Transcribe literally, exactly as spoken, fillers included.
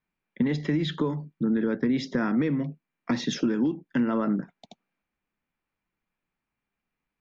En este disco donde el baterista Memo hace su debut en la banda.